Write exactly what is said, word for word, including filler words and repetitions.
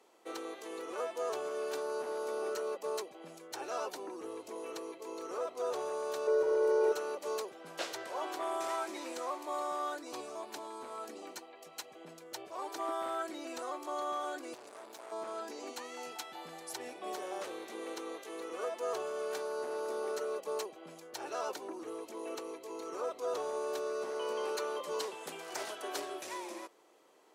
Robo, robo, I love you, robo, robo, robo, robo. Oh money, oh money, oh money, oh money, oh money, oh money. Speak me that robo, robo, robo, robo. I love you, robo, robo, robo.